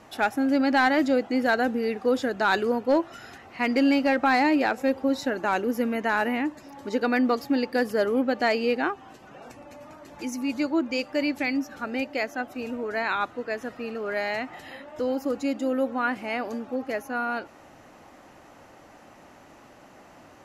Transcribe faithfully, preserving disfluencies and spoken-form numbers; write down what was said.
शासन जिम्मेदार है जो इतनी ज्यादा भीड़ को, श्रद्धालुओं को हैंडल नहीं कर पाया, या फिर खुद श्रद्धालु जिम्मेदार हैं? मुझे कमेंट बॉक्स में लिखकर ज़रूर बताइएगा। इस वीडियो को देखकर ही फ्रेंड्स हमें कैसा फील हो रहा है, आपको कैसा फील हो रहा है, तो सोचिए जो लोग वहाँ हैं उनको कैसा